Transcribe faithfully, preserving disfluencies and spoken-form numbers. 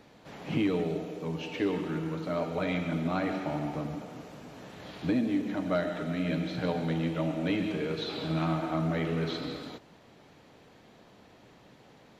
heal those children without laying a knife on them. Then you come back to me and tell me you don't need this, and I, I may listen.